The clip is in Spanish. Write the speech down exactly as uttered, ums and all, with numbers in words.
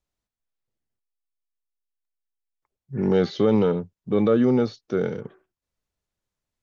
Me suena. Donde hay un este.